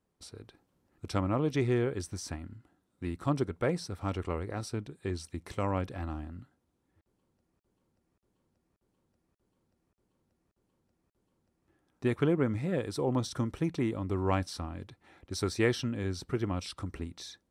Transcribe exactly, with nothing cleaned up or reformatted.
acid. The terminology here is the same. The conjugate base of hydrochloric acid is the chloride anion. The equilibrium here is almost completely on the right side. Dissociation is pretty much complete.